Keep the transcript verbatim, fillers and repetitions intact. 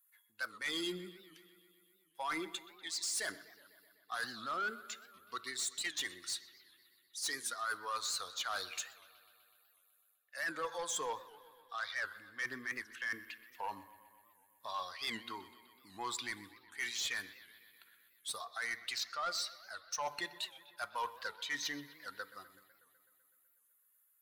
The main point is same. I learned Buddhist teachings since I was a child. And also I have many, many friends from uh, Hindu, Muslim, Christian. So I discuss and talk it about the teaching and the